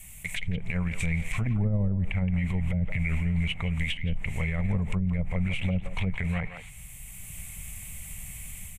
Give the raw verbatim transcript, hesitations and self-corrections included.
Setting everything pretty well. Every time you go back in the room, it's going to be set the way I'm going to bring up. I'm just left clicking right